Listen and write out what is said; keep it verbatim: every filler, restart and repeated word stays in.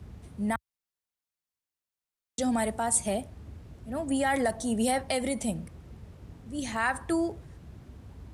ना जो हमारे पास है, you know we are lucky, we have everything, we have to